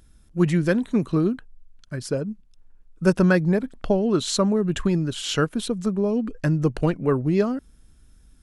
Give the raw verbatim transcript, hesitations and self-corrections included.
"Would you then conclude," I said, "that the magnetic pole is somewhere between the surface of the globe and the point where we are?"